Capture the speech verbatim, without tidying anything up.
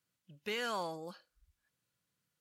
Bill